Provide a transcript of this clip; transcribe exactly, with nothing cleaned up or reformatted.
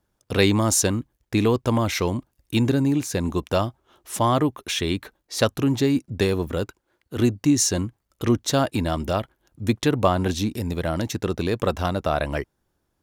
റെയ്മ സെൻ, തിലോത്തമ ഷോം, Indraneil Sengupta, Farooq Sheikh, Shatrunjay Devvrat, Riddhi Sen, Rucha Inamdar, Victor Banerjee എന്നിവരാണ് ചിത്രത്തിലെ പ്രധാന താരങ്ങൾ.